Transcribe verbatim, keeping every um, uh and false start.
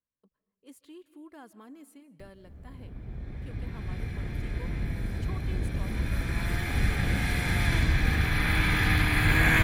street food آزمانے سے ڈر لگتا ہے کیونکہ ہمارے پڑوسی کو چھوٹے اسٹال